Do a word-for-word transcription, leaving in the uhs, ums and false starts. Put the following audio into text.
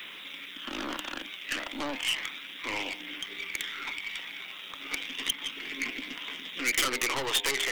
Much. Oh. I'm trying to get hold of Stacy.